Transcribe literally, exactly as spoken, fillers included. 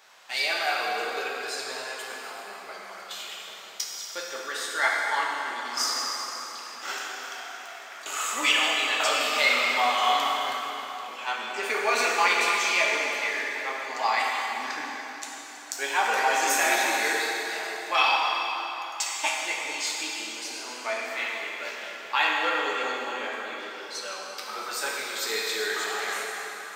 I am at a little bit of a disadvantage, but not one by much. Let's put the wrist strap on, please. We don't need a T K, Mom. If it wasn't my T K, I wouldn't care. I'm not gonna lie. They have it as this actually yours? Well, technically speaking, this is owned by the family, but I am literally the only one who ever uses it, so. But the second you say it's yours,